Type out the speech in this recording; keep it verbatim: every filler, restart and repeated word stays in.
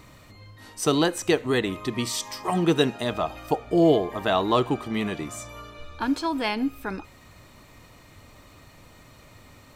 So let's get ready to be stronger than ever for all of our local communities. Until then, from